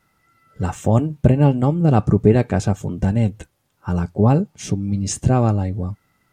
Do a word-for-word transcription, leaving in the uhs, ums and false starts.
La font pren el nom de la propera casa Fontanet, a la qual subministrava l'aigua.